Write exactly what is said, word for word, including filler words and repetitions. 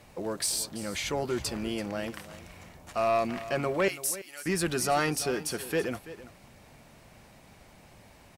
It works, you know, shoulder to knee in length. Um, and the weights, these are designed to, to fit in